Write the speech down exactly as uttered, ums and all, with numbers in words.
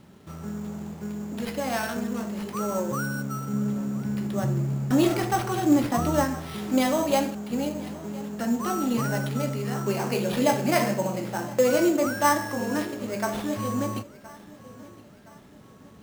Yo es que ahora mismo necesito situarme. A mí es que estas cosas me saturan, me agobian, tienen tanta mierda aquí metida. Cuidado que yo soy la primera que me pongo a pensar. Deberían inventar como una especie de cápsulas herméticas